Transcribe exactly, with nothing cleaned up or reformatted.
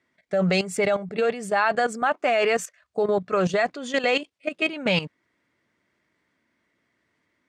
Também serão priorizadas matérias como projetos de lei, requerimentos